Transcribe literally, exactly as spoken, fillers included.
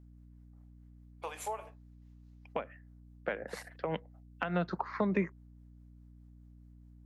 Califórnia? Ué, espera, então... Ah não, estou confundindo.